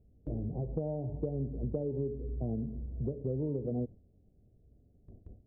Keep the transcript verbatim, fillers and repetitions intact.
Um, I saw James and David, um, they're all of an age.